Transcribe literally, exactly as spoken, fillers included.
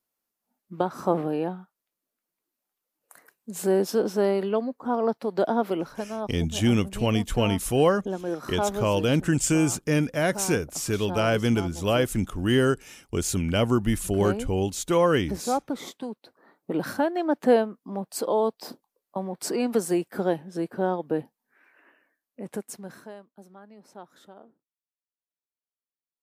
בחוויה. In June of twenty twenty-four, it's called Entrances and Exits. It'll dive into his life and career with some never-before-told stories. וזו הפשטות. ולכן אם אתם מוצאות או מוצאים, וזה יקרה, זה יקרה הרבה, את עצמכם, אז מה אני עושה עכשיו?